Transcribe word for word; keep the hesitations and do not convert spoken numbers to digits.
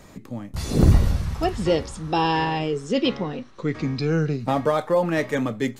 Point. Quick Zips by Zippy Point. Quick and dirty. I'm Brock Romanek. I'm a big